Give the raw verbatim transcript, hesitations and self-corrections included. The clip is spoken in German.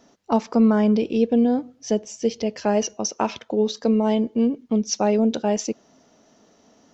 Auf Gemeindeebene setzt sich der Kreis aus acht Großgemeinden und zweiunddreißig